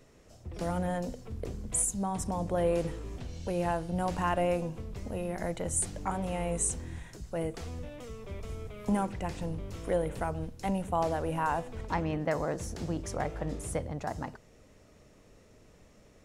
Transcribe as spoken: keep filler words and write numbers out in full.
We're on a small, small blade. We have no padding. We are just on the ice with no protection, really, from any fall that we have. I mean, there was weeks where I couldn't sit and drive my car.